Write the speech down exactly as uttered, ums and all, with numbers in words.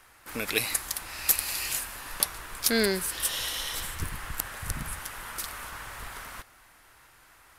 Definitely. Hmm.